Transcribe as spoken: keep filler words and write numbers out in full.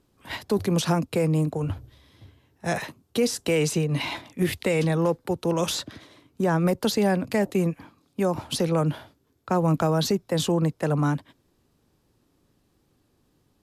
tutkimushankkeen niin kuin, äh, keskeisin yhteinen lopputulos. Ja me tosiaan käytiin jo silloin kauan kauan sitten suunnittelemaan